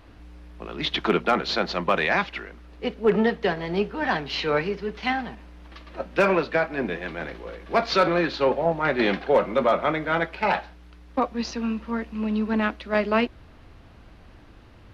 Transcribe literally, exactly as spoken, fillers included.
Well, at least you could have done is send somebody after him. It wouldn't have done any good, I'm sure. He's with Tanner. The devil has gotten into him anyway. What suddenly is so almighty important about hunting down a cat? What was so important when you went out to ride light?